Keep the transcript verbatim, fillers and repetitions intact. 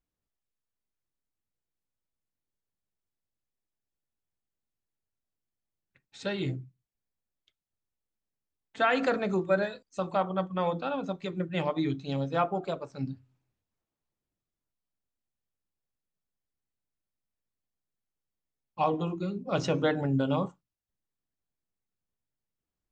सही है। ट्राई करने के ऊपर है। सबका अपना अपना होता है ना, सबकी अपनी अपनी हॉबी होती है। वैसे आपको क्या पसंद है? आउटडोर गेम, अच्छा बैडमिंटन। और